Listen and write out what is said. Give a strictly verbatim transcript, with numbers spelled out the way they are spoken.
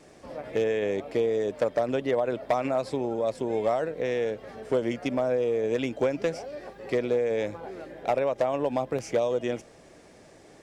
eh, que tratando de llevar el pan a su, a su hogar eh, fue víctima de delincuentes que le arrebataron lo más preciado que tiene.